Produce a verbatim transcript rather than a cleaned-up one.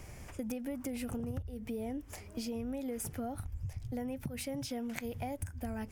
Ce début de journée, eh bien, j'ai aimé le sport. L'année prochaine, j'aimerais être dans la